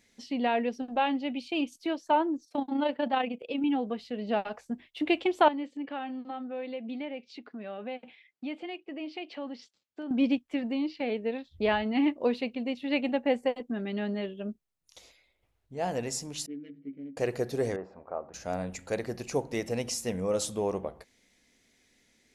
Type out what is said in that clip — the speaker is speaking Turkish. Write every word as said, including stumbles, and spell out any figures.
Nasıl ilerliyorsun? Bence bir şey istiyorsan sonuna kadar git. Emin ol başaracaksın. Çünkü kimse annesinin karnından böyle bilerek çıkmıyor ve yetenek dediğin şey çalıştığın, biriktirdiğin şeydir. Yani o şekilde hiçbir şekilde pes etmemeni öneririm. Yani resim işlerinde bir tek hani karikatüre hevesim kaldı şu an. Hani çünkü karikatür çok da yetenek istemiyor. Orası doğru bak.